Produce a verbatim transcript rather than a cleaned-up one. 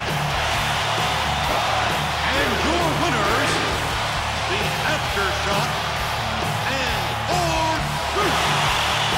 And your winners, the Aftershock and Or Truth.